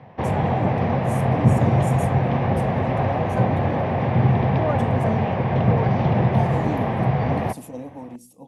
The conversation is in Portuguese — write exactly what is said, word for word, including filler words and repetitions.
Sofreram horrores.